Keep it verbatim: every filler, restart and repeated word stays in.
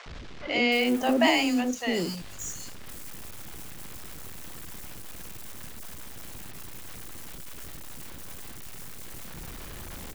Ei, tô bem, e você?